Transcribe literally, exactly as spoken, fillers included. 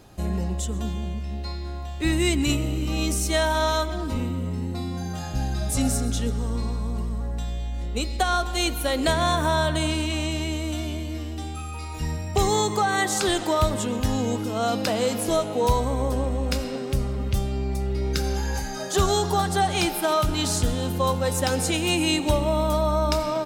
梦中与你相遇，惊醒之后你到底在哪里？不管时光如何被错过，如果这一走你是否会想起我？